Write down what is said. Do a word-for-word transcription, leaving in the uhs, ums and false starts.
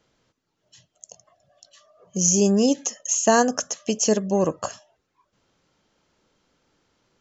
зенит санкт петербург